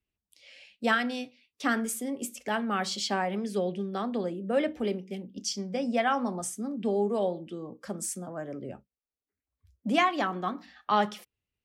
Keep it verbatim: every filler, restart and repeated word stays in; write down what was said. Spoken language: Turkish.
Yani kendisinin İstiklal Marşı şairimiz olduğundan dolayı böyle polemiklerin içinde yer almamasının doğru olduğu kanısına varılıyor. Diğer yandan Akif